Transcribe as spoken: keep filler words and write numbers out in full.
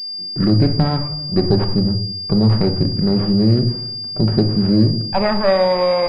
Le départ de Palestine, comment ça a été imaginé, concrétisé? Alors, euh...